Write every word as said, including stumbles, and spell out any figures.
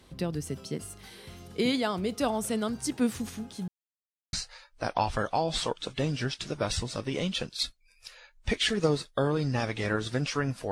de cette pièce. Et il y a un metteur en scène un petit peu foufou qui that offered all sorts of dangers to the vessels of the ancients. Picture those early navigators venturing forth